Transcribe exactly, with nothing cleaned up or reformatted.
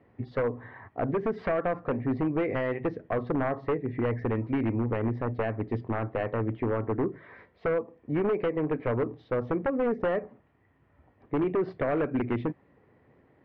So uh, this is sort of confusing way, and it is also not safe if you accidentally remove any such app which is not that app which you want to do. So you may get into trouble. So simple way is that you need to install application.